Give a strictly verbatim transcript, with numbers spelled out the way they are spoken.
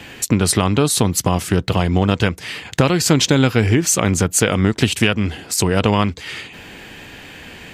des Landes, und zwar für drei Monate. Dadurch sollen schnellere Hilfseinsätze ermöglicht werden, so Erdogan.